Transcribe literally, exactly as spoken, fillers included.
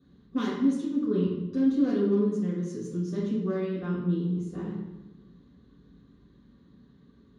"Why, Mister McLean, don't you let a woman's nervous system set you worrying about me," he said.